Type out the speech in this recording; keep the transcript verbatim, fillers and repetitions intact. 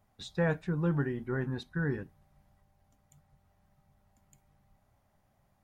The Statue of Liberty during this period.